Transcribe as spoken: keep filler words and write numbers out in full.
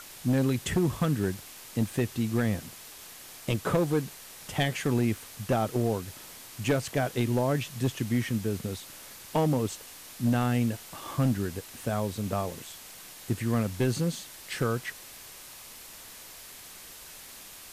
nearly two hundred fifty grand. And covid tax relief dot org just got a large distribution business almost nine hundred thousand dollars. If you run a business, church,